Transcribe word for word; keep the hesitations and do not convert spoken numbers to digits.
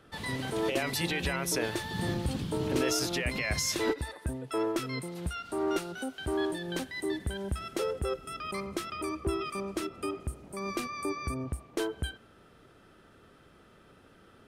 Hey, I'm T J Johnson, and this is Jackass.